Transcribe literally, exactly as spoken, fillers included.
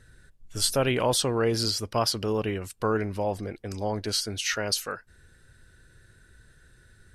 The study also raises the possibility of bird involvement in long-distance transfer.